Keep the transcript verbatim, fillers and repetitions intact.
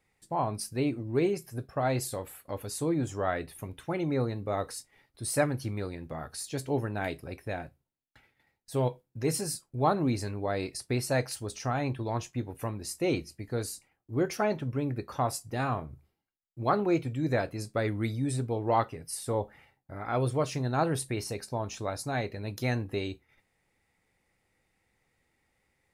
response, they raised the price of, of a Soyuz ride from twenty million bucks to seventy million bucks, just overnight like that. So this is one reason why SpaceX was trying to launch people from the States, because we're trying to bring the cost down. One way to do that is by reusable rockets. So uh, I was watching another SpaceX launch last night, and again, they